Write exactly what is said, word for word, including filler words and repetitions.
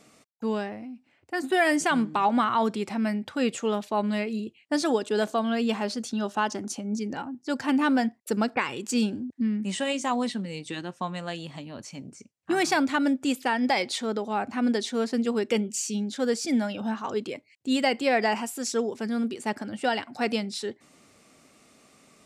对，但虽然像宝马、奥迪他们退出了 Formula E， 但是我觉得 Formula E 还是挺有发展前景的，就看他们怎么改进。嗯，你说一下为什么你觉得 Formula E 很有前景？因为像他们第三代车的话，他们的车身就会更轻，车的性能也会好一点。第一代第二代它四十五分钟的比赛可能需要两块电池，